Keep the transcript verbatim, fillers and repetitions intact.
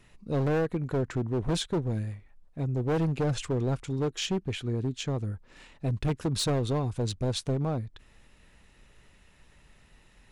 Alaric and Gertrude were whisked away, and the wedding guests were left to look sheepishly at each other and take themselves off as best they might.